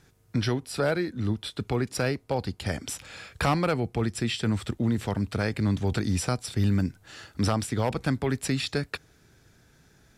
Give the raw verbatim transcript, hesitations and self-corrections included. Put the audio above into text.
Ein Schutz wäre laut der Polizei Bodycams. Kameras, die Polizisten auf der Uniform tragen und die den Einsatz filmen. Am Samstagabend haben Polizisten